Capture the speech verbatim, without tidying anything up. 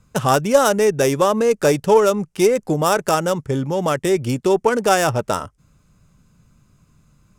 હાદિયા અને દૈવામે કૈથોળમ કે. કુમારકાનમ ફિલ્મો માટે ગીતો પણ ગાયાં હતાં.